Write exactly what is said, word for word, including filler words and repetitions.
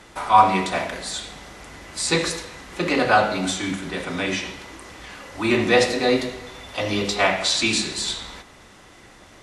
are the attackers. Sixth, forget about being sued for defamation. We investigate and the attack ceases.